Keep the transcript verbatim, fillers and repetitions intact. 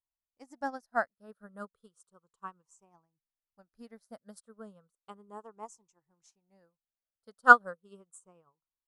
Isabella's heart gave her no peace till the time of sailing, when Peter sent Mister Williams and another messenger whom she knew, to tell her he had sailed.